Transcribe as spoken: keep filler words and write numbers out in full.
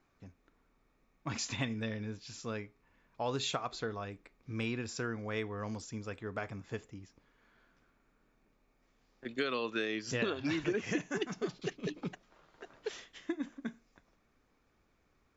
like standing there, and it's just like all the shops are like made a certain way where it almost seems like you're back in the fifties. The good old days. Yeah.